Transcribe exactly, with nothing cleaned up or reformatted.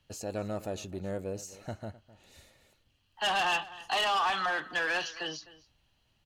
I don't know if I should be nervous. I know I'm nervous because